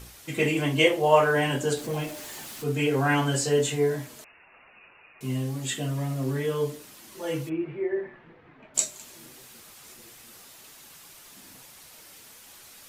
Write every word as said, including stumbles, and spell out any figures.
you could even get water in at this point would be around this edge here. And we're just going to run the reel blade bead here.